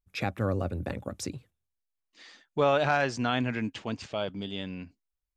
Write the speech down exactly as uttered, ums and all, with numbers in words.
Chapter eleven bankruptcy? Well, it has nine hundred twenty-five million